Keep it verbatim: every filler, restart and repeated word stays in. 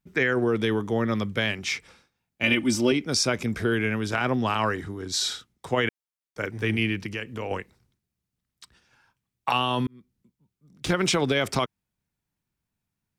there where they were going on the bench, and it was late in the second period, and it was Adam Lowry who was quite that they needed to get going. Um, Kevin Cheveldayoff talked